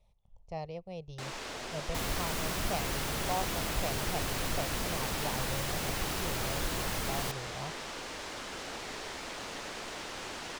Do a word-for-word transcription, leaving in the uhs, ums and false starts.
จะเรียกไงดีเหมือนเป็นทางน้ำแข็งก้อนน้ำแข็งแผ่นน้ำแข็งขนาดใหญ่เลยนะคะที่อยู่ในตอนนี้เนาะ